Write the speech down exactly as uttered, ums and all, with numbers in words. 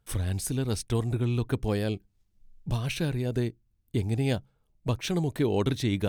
ഫ്രാൻസിലെ റെസ്റ്റോറന്റുകളിലൊക്കെ പോയാൽ ഭാഷ അറിയാതെ എങ്ങനെയാ ഭക്ഷണമൊക്കെ ഓഡർ ചെയ്യുക?